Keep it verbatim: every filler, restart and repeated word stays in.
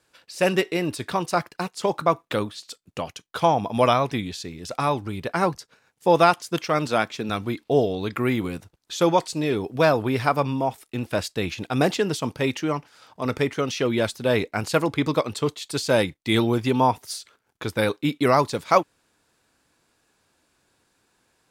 send it in to contact at talkaboutghosts dot com. And what I'll do, you see, is I'll read it out. For that's the transaction that we all agree with. So what's new? Well, we have a moth infestation. I mentioned this on Patreon, on a Patreon show yesterday, and several people got in touch to say, deal with your moths, because they'll eat you out of house.